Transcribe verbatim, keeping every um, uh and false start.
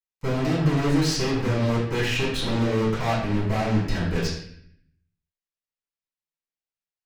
The lead believers saved them with their ships when they were caught in a violent tempest.